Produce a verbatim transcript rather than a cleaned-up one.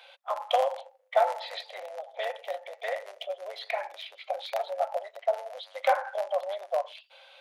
Amb tot, cal insistir en el fet que el P P introdueix canvis substancials en la política lingüística el dos mil dos.